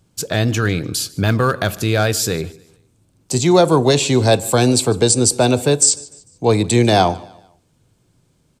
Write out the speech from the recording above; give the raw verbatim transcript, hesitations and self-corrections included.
and dreams. Member F D I C. Did you ever wish you had friends for business benefits? Well, you do now.